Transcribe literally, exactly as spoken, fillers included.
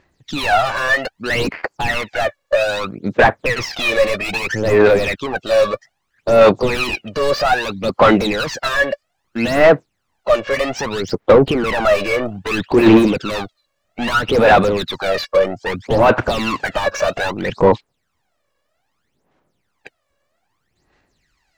किया and like I practice की मैंने ब्रीदिंग एक्सरसाइज वगैरह की, मतलब uh, कोई दो साल लगभग कॉन्टिन्यूस, एंड मैं कॉन्फिडेंस से बोल सकता हूँ कि मेरा माइग्रेन बिल्कुल ही मतलब ना के बराबर हो चुका है इस पॉइंट पे। बहुत कम अटैक्स आते हैं अब मेरे को।